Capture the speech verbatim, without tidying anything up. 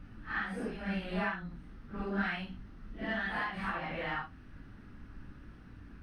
อ่านสื่อวันนี้ยังรู้ไหมเรื่องนั้นกลายเป็นข่าวใหญ่ไปแล้ว